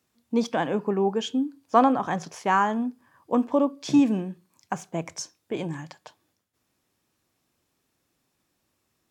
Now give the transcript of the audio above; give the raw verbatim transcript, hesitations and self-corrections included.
nicht nur einen ökologischen, sondern auch einen sozialen und produktiven Aspekt beinhaltet.